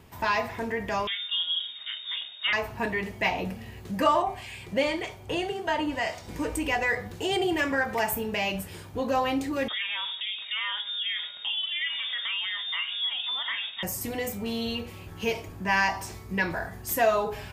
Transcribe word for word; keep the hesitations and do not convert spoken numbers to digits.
five hundred dollar five hundred bag goal, then anybody that put together any number of blessing bags will go into a as soon as we hit that number. So